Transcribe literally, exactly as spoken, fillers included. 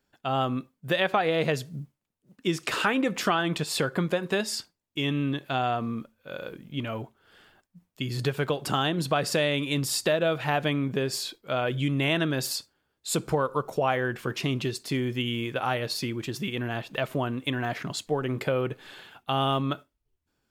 Um, the F I A has is kind of trying to circumvent this in, um, uh, you know, these difficult times by saying instead of having this uh, unanimous support required for changes to the, the I S C, which is the International F one International Sporting Code, um,